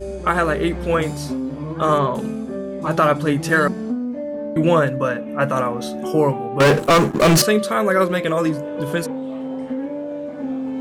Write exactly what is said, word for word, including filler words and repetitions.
I had like eight points. Um, I thought I played terrible. We won, but I thought I was horrible. But um, at the same time, like I was making all these defensive